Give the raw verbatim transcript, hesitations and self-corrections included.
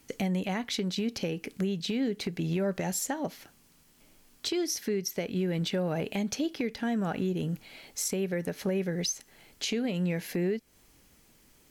and the actions you take lead you to be your best self. Choose foods that you enjoy and take your time while eating. Savor the flavors, chewing your food.